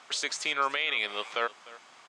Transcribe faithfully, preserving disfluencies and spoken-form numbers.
sixteen remaining in the third.